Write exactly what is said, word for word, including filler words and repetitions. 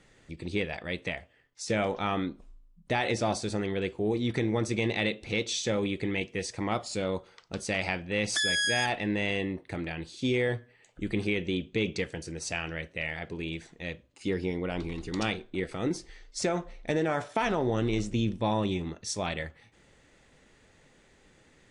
You can hear that right there. So um, that is also something really cool. You can, once again, edit pitch, so you can make this come up. So let's say I have this like that, and then come down here. You can hear the big difference in the sound right there, I believe, if you're hearing what I'm hearing through my earphones. So, and then our final one is the volume slider.